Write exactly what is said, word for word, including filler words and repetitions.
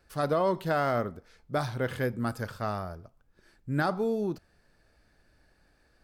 فدا کرد بهر خدمت خلق. نبود